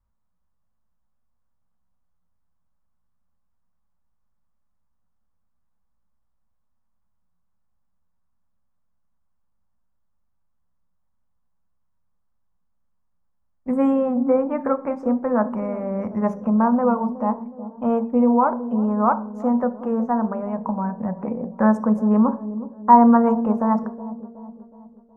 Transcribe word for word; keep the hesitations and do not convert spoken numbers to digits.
Sí, de ella creo que siempre la que, las que más me va a gustar es Infinity War y Lord. Siento que esa es la mayoría como la que todas coincidimos. Además de que son las